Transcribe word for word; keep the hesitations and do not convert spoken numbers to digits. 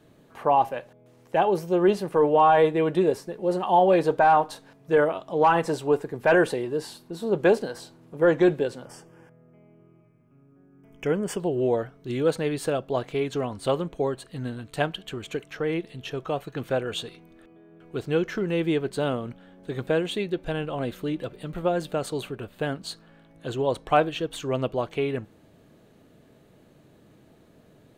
profit. That was the reason for why they would do this. It wasn't always about their alliances with the Confederacy. This, this was a business, a very good business. During the Civil War, the U S Navy set up blockades around southern ports in an attempt to restrict trade and choke off the Confederacy. With no true navy of its own, the Confederacy depended on a fleet of improvised vessels for defense, as well as private ships to run the blockade and